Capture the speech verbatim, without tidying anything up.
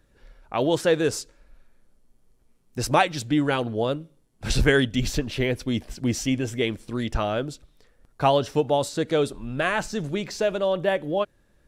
I will say this. This might just be round one. There's a very decent chance we we see this game three times. College football sickos, massive week seven on deck. One.